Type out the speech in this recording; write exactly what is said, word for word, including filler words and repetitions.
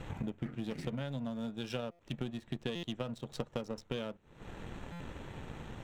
depuis plusieurs semaines. On en a déjà un petit peu discuté avec Ivan sur certains aspects